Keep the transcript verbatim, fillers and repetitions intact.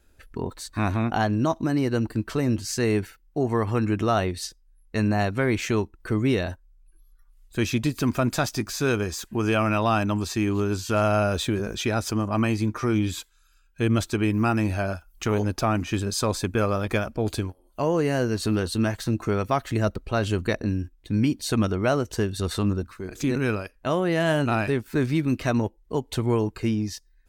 boats, uh-huh. and not many of them can claim to save over a hundred lives in their very short career. So she did some fantastic service with the R N L I, and obviously it was uh, she was, she had some amazing crews who must have been manning her during oh. the time she was at Saucy Bill and again at Baltimore. Oh yeah, there's some, there's some excellent crew. I've actually had the pleasure of getting to meet some of the relatives of some of the crew. Have you really? Oh yeah, nice. they've they've even come up up to Royal Keys